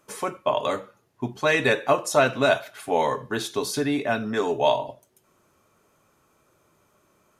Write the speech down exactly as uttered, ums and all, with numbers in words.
footballer who played at outside left for Bristol City and Millwall.